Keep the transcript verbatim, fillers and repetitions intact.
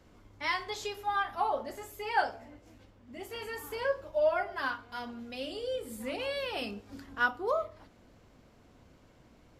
And the chiffon, oh, this is silk. This is a silk orna. Amazing. Apu,